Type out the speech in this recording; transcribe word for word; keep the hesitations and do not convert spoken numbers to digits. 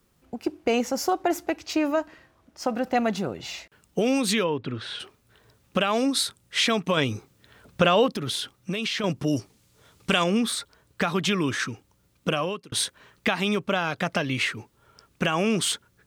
o que pensa, a sua perspectiva sobre o tema de hoje. Uns e outros. Para uns, champanhe. Para outros, nem shampoo. Para uns, carro de luxo. Para outros, carrinho para catar lixo. Para uns,